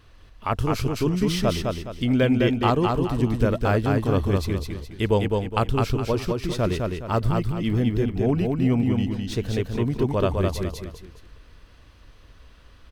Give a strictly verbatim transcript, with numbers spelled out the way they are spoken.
আঠারোশো চল্লিশ সালে ইংল্যান্ডে আরো প্রতিযোগিতার আয়োজন করা হয়েছিল এবং আঠারোশো পঁয়ষট্টি সালে আধুনিক ইভেন্টের মৌলিক নিয়মগুলি সেখানে প্রমিত করা হয়েছিল।